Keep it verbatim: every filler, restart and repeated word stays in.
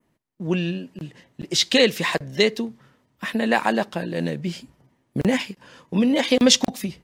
والإشكال في حد ذاته احنا لا علاقة لنا به من ناحية، ومن ناحية مشكوك فيه.